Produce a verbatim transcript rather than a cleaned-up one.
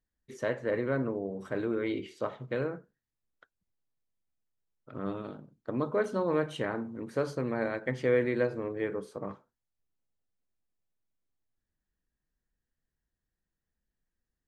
ساعتها تقريبا وخلوه يعيش، صح كده؟ آه. طب ما كويس إن هو ما ماتش يا عم، المسلسل ما كانش هيبقى ليه لازمة من غيره الصراحة.